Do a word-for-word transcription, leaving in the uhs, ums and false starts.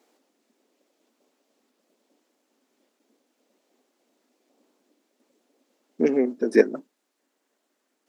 Ujú, te entiendo.